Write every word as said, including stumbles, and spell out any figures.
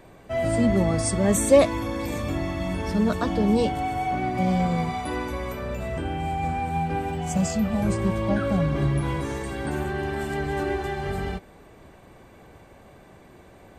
水分を吸わせ、その後に、えー、写真法をしていきたいと思います。